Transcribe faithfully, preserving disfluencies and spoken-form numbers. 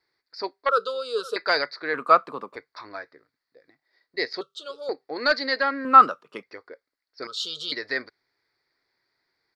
そっからどういう世界が作れるかってことを結構考えてるんだよね。でそっちの方同じ値段なんだって結局その シージー で全部